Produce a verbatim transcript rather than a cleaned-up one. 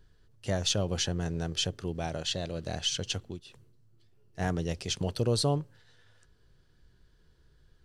kell sehova sem mennem, se próbára, se előadásra, csak úgy elmegyek és motorozom.